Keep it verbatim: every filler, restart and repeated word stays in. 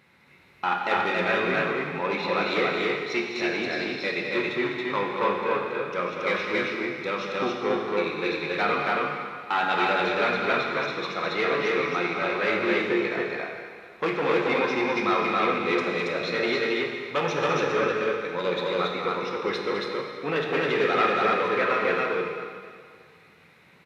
A Ebbene Melville, Maurice Vallier, Sid Sadis, Edith Edith, Paul Porter, George Gershwin, George Cooper y Leslie Caron, a Navidades Blancas, Los Caballeros, Michael Bay, etcétera. Hoy, como decimos, última audición de esta serie, vamos a hacer, de modo esquemático, por supuesto, una especie de balada bloqueada de